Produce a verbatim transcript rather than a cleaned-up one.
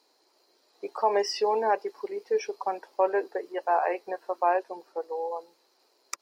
Die Kommission hat die politische Kontrolle über ihre eigene Verwaltung verloren.